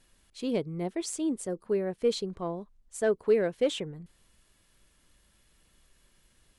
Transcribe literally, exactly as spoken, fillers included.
She had never seen so queer a fishing pole, so queer a fisherman.